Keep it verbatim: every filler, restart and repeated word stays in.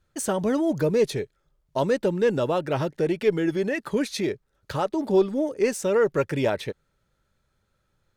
સાંભળવું ગમે છે! અમે તમને નવા ગ્રાહક તરીકે મેળવીને ખુશ છીએ. ખાતું ખોલવું એ સરળ પ્રક્રિયા છે.